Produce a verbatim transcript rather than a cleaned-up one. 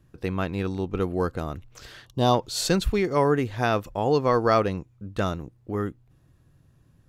that they might need a little bit of work on. Now, since we already have all of our routing done, we're